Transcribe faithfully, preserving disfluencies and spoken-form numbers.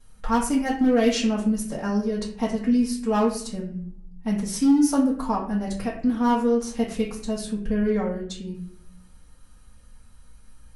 Passing admiration of Mister Elliot had at least roused him, and the scenes on the cob and at Captain Harville's had fixed her superiority.